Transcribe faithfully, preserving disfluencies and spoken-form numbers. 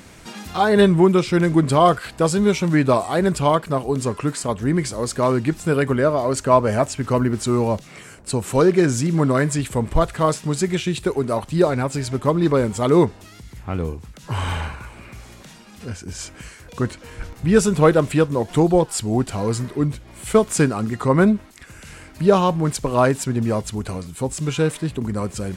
Einen wunderschönen guten Tag, da sind wir schon wieder. Einen Tag nach unserer Glücksrad Remix Ausgabe gibt es eine reguläre Ausgabe. Herzlich willkommen, liebe Zuhörer, zur Folge siebenundneunzig vom Podcast Musikgeschichte und auch dir ein herzliches Willkommen, lieber Jens. Hallo. Hallo. Es ist gut. Wir sind heute am vierten Oktober zweitausendvierzehn angekommen. Wir haben uns bereits mit dem Jahr zweitausendvierzehn beschäftigt, um genau zu sein,